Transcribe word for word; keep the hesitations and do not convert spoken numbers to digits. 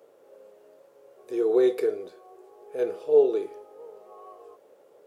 the awakened and holy.